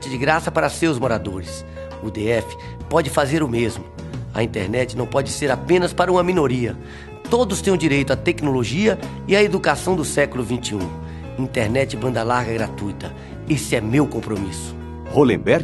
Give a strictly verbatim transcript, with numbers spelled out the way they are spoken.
de graça para seus moradores. O D F pode fazer o mesmo. A internet não pode ser apenas para uma minoria. Todos têm o direito à tecnologia e à educação do século vinte e um. Internet banda larga gratuita. Esse é meu compromisso. Hollenberg